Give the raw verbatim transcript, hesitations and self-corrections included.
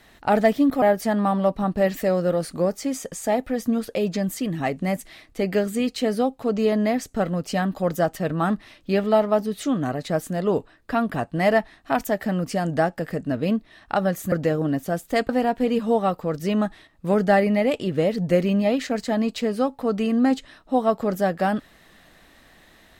Արտաքին քորարության մամլոփամփեր Theodoros Gotsis Cyprus News Agency-ն հայտնեց, թե գղզի չեզոք կոդի է ներս բռնության կորձաթրման եւ լարվածություն առաջացնելու քանքատները հարցաքննության դակ կգտնվին, ավելցնոր դեղ ունեցած թե վերապերի հողակորձիմը, որ դարիները ի վեր Դերինյայի շրջանի չեզոք կոդիին մեջ հողակորձական